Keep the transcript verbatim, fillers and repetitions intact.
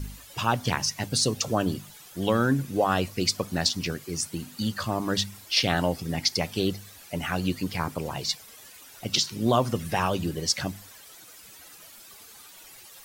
Podcast, episode twenty, learn why Facebook Messenger is the e-commerce channel for the next decade and how you can capitalize. I just love the value that has come